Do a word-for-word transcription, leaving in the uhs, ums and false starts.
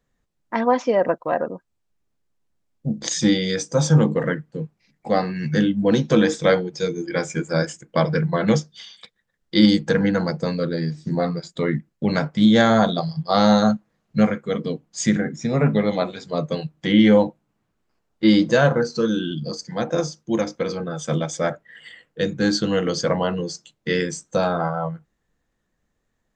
Algo así de recuerdo. Sí, estás en lo correcto. Cuando el bonito les trae muchas desgracias a este par de hermanos y termina matándole, si mal no estoy, una tía, la mamá, no recuerdo, si, re- si no recuerdo mal, les mata un tío y ya el resto de los que matas, puras personas al azar. Entonces uno de los hermanos está